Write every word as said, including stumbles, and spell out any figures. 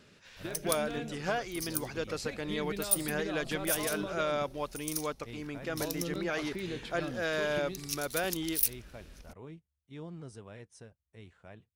والانتهاء من الوحدات السكنية وتسليمها إلى جميع المواطنين وتقييم كامل لجميع المباني.